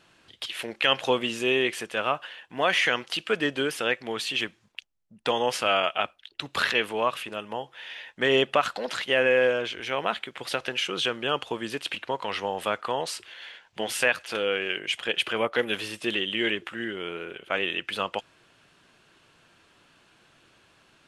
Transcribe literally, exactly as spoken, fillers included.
qui font qu'improviser, et cetera. Moi, je suis un petit peu des deux. C'est vrai que moi aussi, j'ai tendance à, à tout prévoir finalement. Mais par contre, il y a, je, je remarque que pour certaines choses, j'aime bien improviser. Typiquement, quand je vais en vacances. Bon, certes, euh, je, pré- je prévois quand même de visiter les lieux les plus, euh, enfin, les, les plus importants.